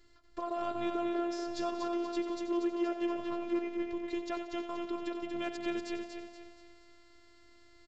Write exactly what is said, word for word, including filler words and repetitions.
Germany, Czechoslovakia এবং হাঙ্গেরির বিপক্ষে চারজন আন্তর্জাতিক ম্যাচ খেলেছেন।